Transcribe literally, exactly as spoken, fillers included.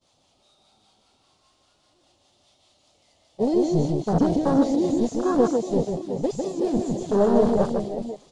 Лиза, где там железной скорости восемнадцать километров.